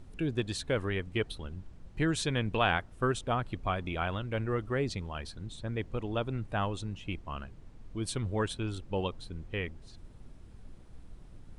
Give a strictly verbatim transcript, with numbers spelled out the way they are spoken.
After the discovery of Gippsland, Pearson and Black first occupied the island under a grazing license, and they put eleven thousand sheep on it, with some horses, bullocks, and pigs.